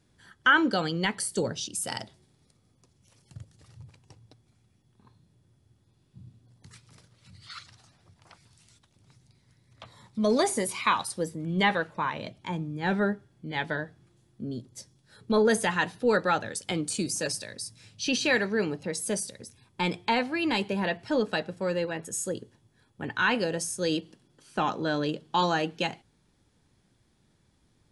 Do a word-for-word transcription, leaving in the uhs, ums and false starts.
"I'm going next door," she said. Melissa's house was never quiet and never, never neat. Melissa had four brothers and two sisters. She shared a room with her sisters, and every night they had a pillow fight before they went to sleep. "When I go to sleep," thought Lily, "all I get